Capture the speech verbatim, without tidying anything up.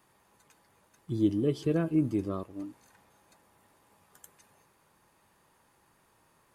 Yella kra i d-iḍerrun.